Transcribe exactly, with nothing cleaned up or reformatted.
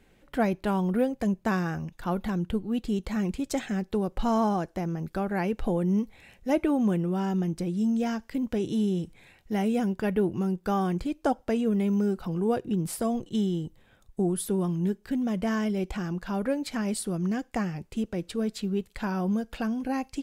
ไตร่ตรองเรื่องต่างๆเขาทำทุกวิธีทางที่จะหาตัวพ่อแต่มันก็ไร้ผลและดูเหมือนว่ามันจะยิ่งยากขึ้นไปอีกและยังกระดูกมังกรที่ตกไปอยู่ในมือของลั่วหวินซ่งอีกอู่ซวงนึกขึ้นมาได้เลยถามเขาเรื่องชายสวมหน้ากากที่ไปช่วยชีวิตเขาเมื่อครั้งแรกที่